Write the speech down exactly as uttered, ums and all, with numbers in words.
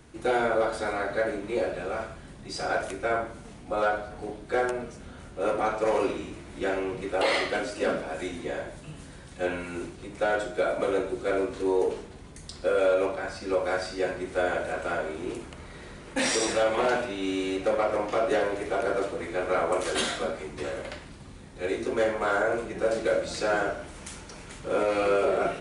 kita laksanakan ini adalah di saat kita melakukan uh, patroli yang kita lakukan setiap harinya, dan kita juga menentukan untuk lokasi-lokasi uh, yang kita datangi, terutama di tempat-tempat yang kita kategorikan rawan dan sebagainya. Dan itu memang kita tidak bisa uh,